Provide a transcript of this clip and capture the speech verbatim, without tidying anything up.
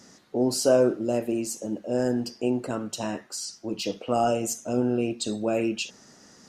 also levies an earned income tax which applies only to wage